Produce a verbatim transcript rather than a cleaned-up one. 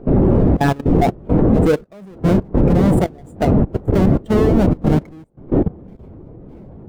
Ezért azóta rászavaztak, hogy csalódnak részt.